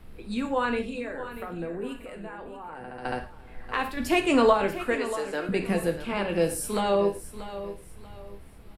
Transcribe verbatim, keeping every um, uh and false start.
You want to hear from the week that was. After taking a lot of criticism because of Canada's slow, slow,